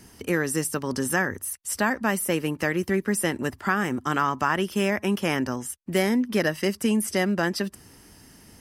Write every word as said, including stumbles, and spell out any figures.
Irresistible desserts. Start by saving thirty-three percent with Prime on all body care and candles. Then get a fifteen stem bunch of